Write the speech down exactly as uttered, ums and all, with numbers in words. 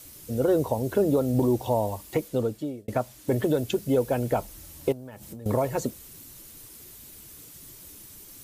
เป็นเรื่องของเครื่องยนต์ Blue Core Technology นะครับเป็นเครื่องยนต์ชุดเดียวกันกับ เอ็น แม็กซ์ หนึ่งร้อยห้าสิบ